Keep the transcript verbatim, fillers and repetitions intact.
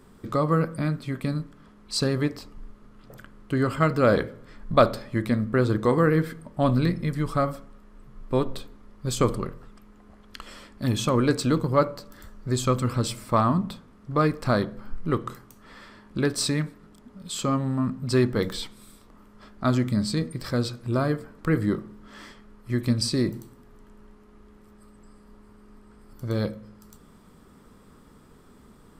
cover and you can save it to your hard drive. But you can press recover if only if you have bought the software. And so let's look what this software has found by type. Look, let's see some JPEGs. As you can see, it has live preview. You can see the